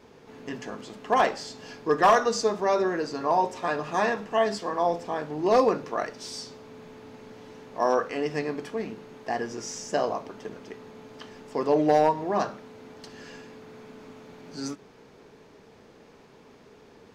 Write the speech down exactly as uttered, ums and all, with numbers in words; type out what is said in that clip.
in terms of price, regardless of whether it is an all-time high in price or an all-time low in price, or anything in between. That is a sell opportunity for the long run. This is